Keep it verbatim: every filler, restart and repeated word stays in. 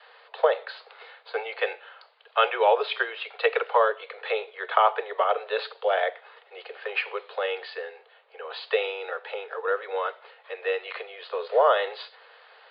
planks. So then you can undo all the screws, you can take it apart, you can paint your top and your bottom disc black, and you can finish your wood planks in, you know, a stain or paint or whatever you want, and then you can use those lines